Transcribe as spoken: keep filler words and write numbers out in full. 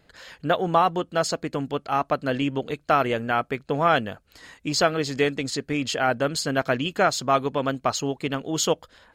na umabot na sa pitungput apat na libong ektaryang naapektuhan. Isang residenteng si Paige Adams na nakalikas bago pa man pasukin ng usok